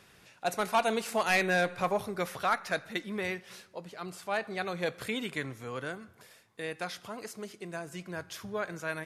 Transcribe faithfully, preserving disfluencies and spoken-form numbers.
Als mein Vater mich vor ein paar Wochen gefragt hat per E-Mail, ob ich am zweiten Januar hier predigen würde, äh, da sprang es mich in der Signatur in seiner